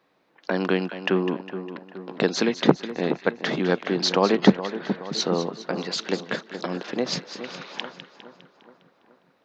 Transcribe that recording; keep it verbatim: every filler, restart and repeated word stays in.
I'm going to cancel it, uh, but you have to install it. So I'm just click on finish.